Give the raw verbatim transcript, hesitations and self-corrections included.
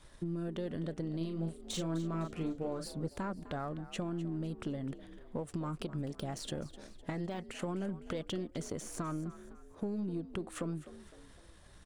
Murdered under the name of John Marbury was, without doubt, John Maitland of Market Milcaster, and that Ronald Breton is his son, whom you took from